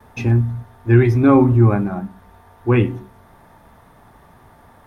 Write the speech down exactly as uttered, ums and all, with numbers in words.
There is no you and I. Wait.